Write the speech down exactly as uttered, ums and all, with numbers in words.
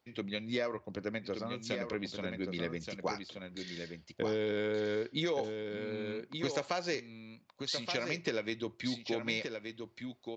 milioni di euro completamento della transazione previsto nel duemilaventiquattro. Eh, io, eh, io questa fase mh, questa sinceramente fase, la vedo più come la vedo più come